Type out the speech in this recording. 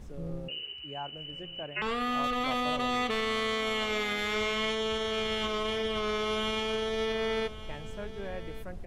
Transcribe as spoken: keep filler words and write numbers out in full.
E R में visit करें और कैंसर जो है डिफरेंट